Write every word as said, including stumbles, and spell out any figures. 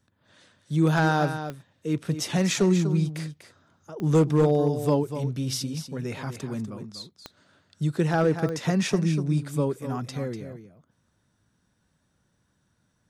You have a potentially weak Liberal vote in B C, where they have to win votes. You could have a potentially weak vote in Ontario.